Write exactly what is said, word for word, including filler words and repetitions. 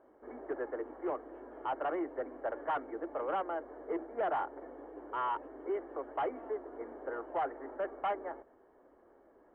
servicio de televisión, a través del intercambio de programas, enviará a estos países, entre los cuales está España,